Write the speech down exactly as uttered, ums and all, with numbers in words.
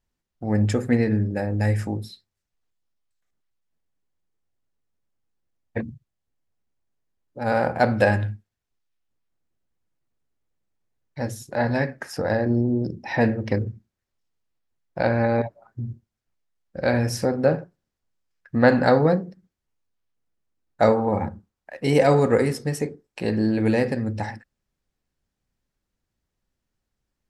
ونشوف مين ال- اللي هيفوز. آه، أبدأ أنا. أسألك سؤال حلو كده. آه، آه، السؤال ده: من أول أو إيه أول رئيس مسك الولايات المتحدة؟